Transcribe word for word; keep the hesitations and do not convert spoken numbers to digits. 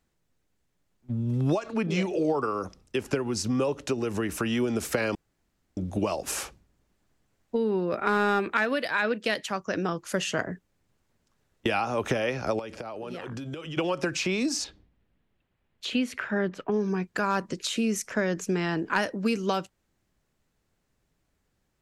What would you order if there was milk delivery for you and the family in Guelph? Ooh, um, I would I would get chocolate milk for sure. Yeah, okay. I like that one. Yeah. No, you don't want their cheese? Cheese curds. Oh my God, the cheese curds, man. I we love